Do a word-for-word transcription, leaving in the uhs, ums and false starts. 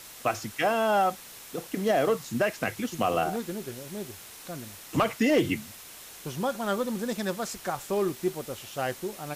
βασικά έχω και μια ερώτηση. Εντάξει, να κλείσουμε, αλλά. Εννοείται, εννοείται. Κάντε. Σμακ τι έγινε? Το Smack Παναγιώτη μου δεν έχει ανεβάσει καθόλου τίποτα στο site του.